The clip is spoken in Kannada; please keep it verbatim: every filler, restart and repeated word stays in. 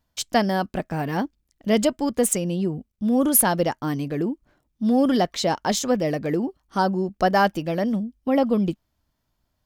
ಚ್ತನ ಪ್ರಕಾರ, ರಜಪೂತ ಸೇನೆಯು ಮೂರು ಸಾವಿರ ಆನೆಗಳು, ಮೂರು ಲಕ್ಷ ಅಶ್ವದಳಗಳು ಹಾಗೂ ಪದಾತಿಗಳನ್ನು ಒಳಗೊಂಡಿತ್ತು.